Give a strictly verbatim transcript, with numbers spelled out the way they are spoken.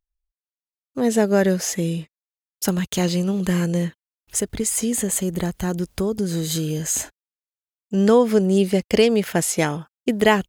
Mas agora eu sei. Sua maquiagem não dá, né? Você precisa ser hidratado todos os dias. Novo Nivea Creme Facial. Hidrata!